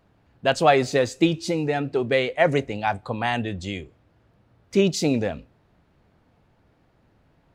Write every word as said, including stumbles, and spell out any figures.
That's why it says, teaching them to obey everything I've commanded you. Teaching them.